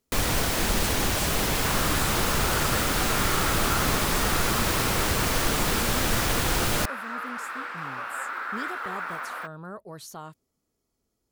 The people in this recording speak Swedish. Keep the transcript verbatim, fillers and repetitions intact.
Evolving sleep needs. Need a bed that's firmer or soft?